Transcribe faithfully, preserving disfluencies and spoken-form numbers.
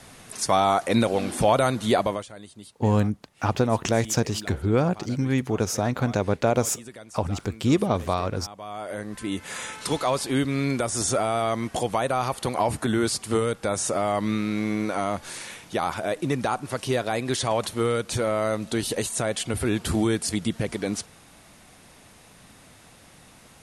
zwar Änderungen fordern, die aber wahrscheinlich nicht mehr. Und habe dann auch gleichzeitig gehört, irgendwie, wo das sein könnte, aber da das auch nicht begehbar war. Oder so. Aber irgendwie Druck ausüben, dass es ähm, Providerhaftung aufgelöst wird, dass ähm, äh, ja, in den Datenverkehr reingeschaut wird äh, durch Echtzeit-Schnüffeltools wie die Packet Inspection.